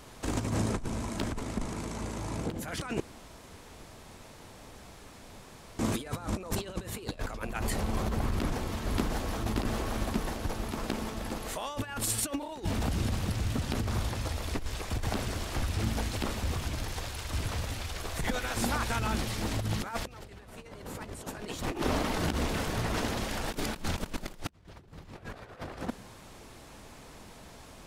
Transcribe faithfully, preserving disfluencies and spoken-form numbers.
Verstanden. Wir warten auf Ihre Befehle, Kommandant. Vorwärts zum Ruhm! Für das Vaterland! Warten auf den Befehl, den Feind zu vernichten.